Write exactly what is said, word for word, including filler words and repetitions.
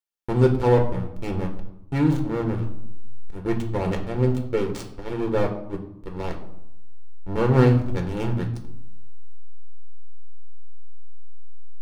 From the telephone came a confused murmur, in which Von Hammond's face lighted up with delight, murmuring an angry